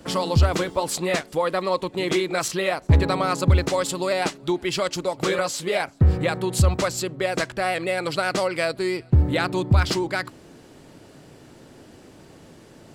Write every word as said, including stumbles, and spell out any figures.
Шел уже выпал снег, твой давно тут не видно след. Эти дома забыли твой силуэт, дуб еще чуток вырос вверх. Я тут сам по себе, так та и мне нужна только ты. Я тут пашу как...